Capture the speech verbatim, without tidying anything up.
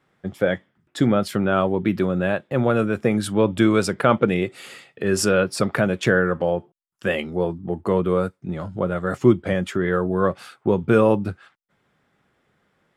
In fact, two months from now, we'll be doing that. And one of the things we'll do as a company is uh, some kind of charitable thing. We'll we'll go to a you know whatever a food pantry, or we'll we'll build